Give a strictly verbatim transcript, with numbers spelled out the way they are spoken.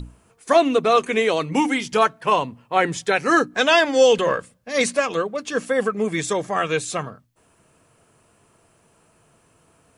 From the balcony on movies dot com, I'm Statler. And I'm Waldorf. Hey, Statler, what's your favorite movie so far this summer?